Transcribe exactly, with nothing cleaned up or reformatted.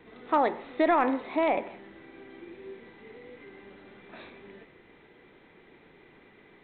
Holly, sit on his head.